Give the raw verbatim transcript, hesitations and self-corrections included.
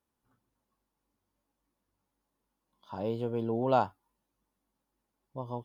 ใครจะไปรู้ล่ะว่าเขา